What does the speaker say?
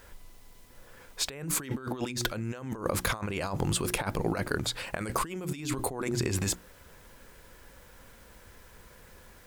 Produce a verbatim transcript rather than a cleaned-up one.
Stan Freberg released a number of comedy albums with Capitol Records, and the cream of these recordings is this